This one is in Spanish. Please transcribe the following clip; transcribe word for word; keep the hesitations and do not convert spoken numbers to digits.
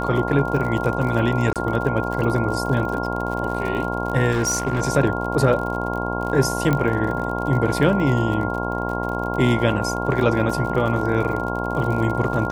algo que le permita también alinearse con la temática de los demás estudiantes. Okay. Es, es necesario. O sea, es siempre inversión y, y ganas, porque las ganas siempre van a ser algo muy importante.